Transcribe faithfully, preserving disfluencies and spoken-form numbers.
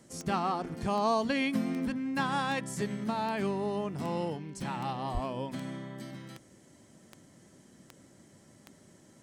Start recalling the nights in my own hometown.